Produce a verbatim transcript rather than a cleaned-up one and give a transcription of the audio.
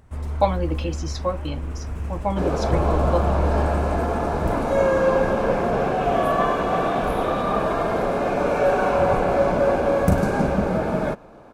Formerly the Casey Scorpions, or formerly the Springfield Football.